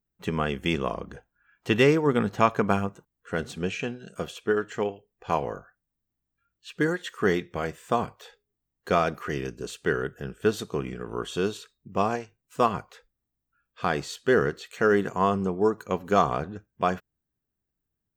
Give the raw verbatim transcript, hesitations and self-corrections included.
to my vlog. Today we're going to talk about transmission of spiritual power. Spirits create by thought. God created the spirit and physical universes by thought. High spirits carried on the work of God by